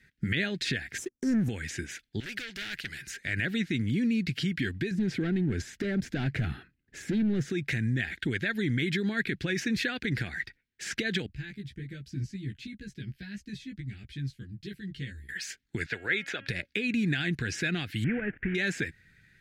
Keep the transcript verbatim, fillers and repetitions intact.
Mail checks, invoices, legal documents, and everything you need to keep your business running with Stamps dot com. Seamlessly connect with every major marketplace and shopping cart. Schedule package pickups and see your cheapest and fastest shipping options from different carriers with rates up to eighty-nine percent off U S P S and